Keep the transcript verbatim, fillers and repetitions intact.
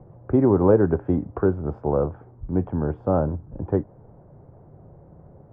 Peter would later defeat Przemysław, Mutimir's son, and take